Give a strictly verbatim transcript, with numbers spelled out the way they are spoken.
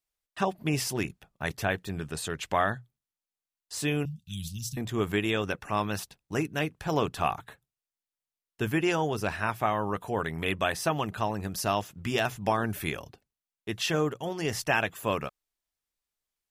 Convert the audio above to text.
Help me sleep, I typed into the search bar. Soon, I was listening to a video that promised late-night pillow talk. The video was a half-hour recording made by someone calling himself B F Barnfield. It showed only a static photo.